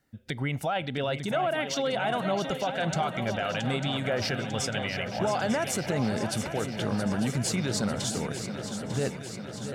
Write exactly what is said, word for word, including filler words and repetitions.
the green flag to be like, you know what, actually, I don't know what the fuck I'm talking about, and maybe you guys shouldn't listen to me anymore. Well, and that's the thing that it's important to remember, and you can see this in our story, that